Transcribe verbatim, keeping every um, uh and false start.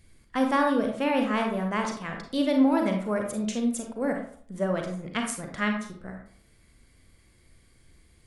I value it very highly on that account, even more than for its intrinsic worth, though it is an excellent timekeeper.